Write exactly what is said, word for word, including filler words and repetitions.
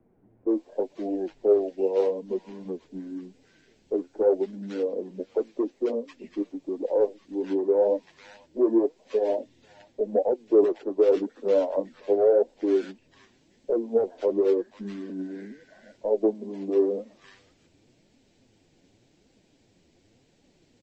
تزحف فوضى مدينة الكاظمية المقدسة مجددة العهد والولاء والوفاء، ومعبرة كذلك عن فواصل المرحلة في عظم